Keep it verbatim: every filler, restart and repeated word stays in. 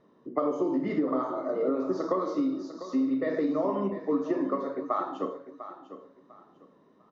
parlo solo di video, ma la stessa cosa si, si ripete in ogni tipologia di cosa che faccio.